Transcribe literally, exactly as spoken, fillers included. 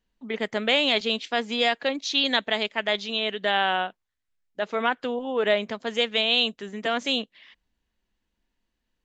pública também, a gente fazia cantina para arrecadar dinheiro da, da formatura, então fazia eventos. Então, assim,